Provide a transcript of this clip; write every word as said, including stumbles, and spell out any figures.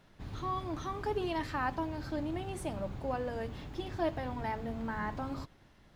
ห้องห้องก็ดีนะคะตอนกลางคืนนี่ไม่มีเสียงรบกวนเลยพี่เคยไปโรงแรมนึงมาตอน